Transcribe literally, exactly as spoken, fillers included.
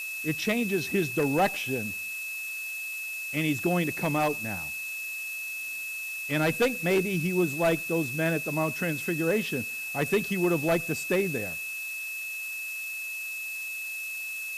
It changes his direction, and he's going to come out now. And I think maybe he was like those men at the Mount Transfiguration. I think he would have liked to stay there.